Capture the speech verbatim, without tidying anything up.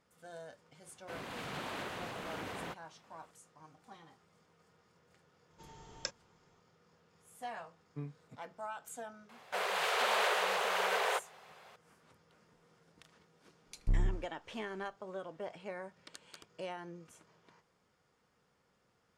the historically one of the largest cash crops on the planet. So, mm. I brought some and I'm going to pan up a little bit here, and